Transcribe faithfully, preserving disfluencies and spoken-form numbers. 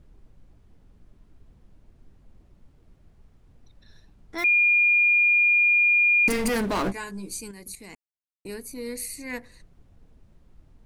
但真正保障女性的权益，尤其是